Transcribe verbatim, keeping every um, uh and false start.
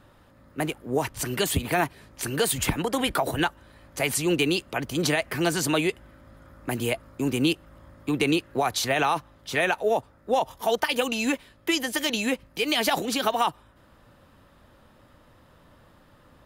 慢点！哇，整个水你看看，整个水全部都被搞混了。再次用点力把它顶起来，看看是什么鱼。慢点，用点力，用点力！哇，起来了啊，起来了！哇哇，好大一条鲤鱼！对着这个鲤鱼点两下红心好不好？